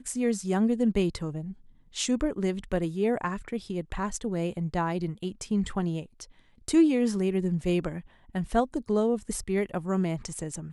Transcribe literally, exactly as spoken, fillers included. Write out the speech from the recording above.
Six years younger than Beethoven, Schubert lived but a year after he had passed away and died in eighteen twenty-eight, two years later than Weber, and felt the glow of the spirit of Romanticism.